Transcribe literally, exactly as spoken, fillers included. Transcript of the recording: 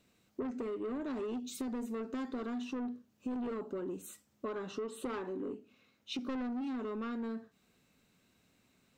Ulterior, aici s-a dezvoltat orașul Heliopolis, orașul Soarelui, și colonia romană